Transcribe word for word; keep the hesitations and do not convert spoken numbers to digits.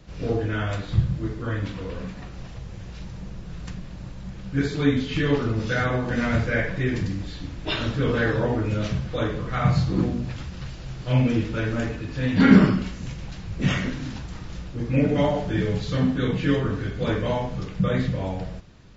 organize with Greensboro. This leaves children without organized activities until they are old enough to play for high school, only if they make the team. With more ball fields, Summerfield children could play ball, baseball